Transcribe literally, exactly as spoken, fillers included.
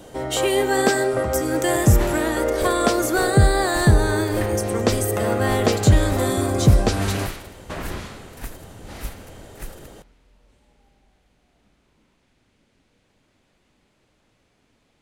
She went to the Desperate Housewives from Discovery Channel.